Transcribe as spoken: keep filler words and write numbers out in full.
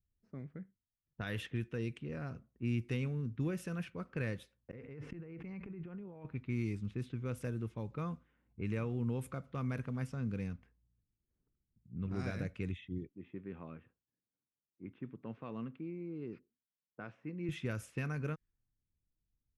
Não foi? Tá escrito aí que a. E tem um, duas cenas pós-crédito. É, esse daí tem aquele Johnny Walker, que não sei se tu viu a série do Falcão, ele é o novo Capitão América mais sangrento. No Ah, lugar é? daquele Steve, do Steve Rogers. E tipo, estão falando que tá sinistro. E a cena